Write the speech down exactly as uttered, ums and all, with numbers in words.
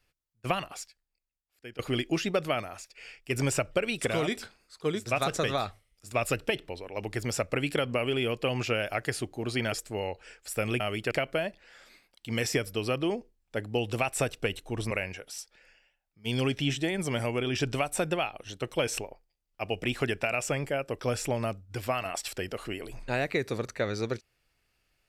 dvanásť. V tejto chvíli už iba dvanásť. Keď sme sa prvýkrát... Skolik? Skolik? Z dvadsaťpäť. Z dvadsaťpäť, pozor, lebo keď sme sa prvýkrát bavili o tom, že aké sú kurzy na stvo v Stanley a Víťaz Cupe, taký mesiac dozadu, tak bol dvadsaťpäť kurz Rangers. Minulý týždeň sme hovorili, že dvadsaťdva, že to kleslo. A po príchode Tarasenka to kleslo na dvanásť v tejto chvíli. A aké je to vrtkavé? Zober